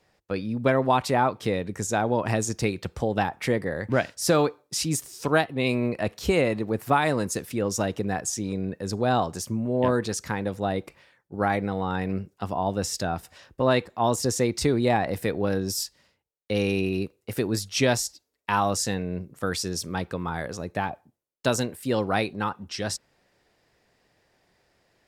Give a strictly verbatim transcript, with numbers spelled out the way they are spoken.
but you better watch out, kid, because I won't hesitate to pull that trigger. Right. So she's threatening a kid with violence, it feels like, in that scene as well. Just more yeah. just kind of like riding a line of all this stuff. But like, all to say too, yeah, if it was a, if it was just Allison versus Michael Myers, like that doesn't feel right. Not just